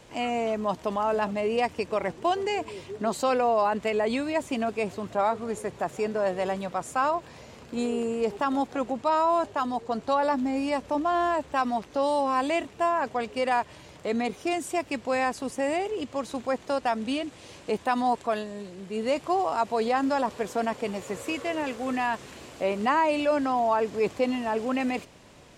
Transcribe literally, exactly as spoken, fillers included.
Eh, hemos tomado las medidas que corresponde, no solo ante la lluvia, sino que es un trabajo que se está haciendo desde el año pasado y estamos preocupados, estamos con todas las medidas tomadas, estamos todos alerta a cualquier emergencia que pueda suceder y por supuesto también estamos con Dideco apoyando a las personas que necesiten alguna eh, nylon o algo, estén en alguna emergencia.